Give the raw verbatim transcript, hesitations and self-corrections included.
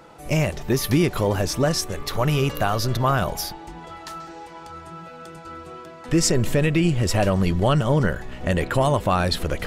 And this vehicle has less than twenty-eight thousand miles. This Infiniti has had only one owner, and it qualifies for the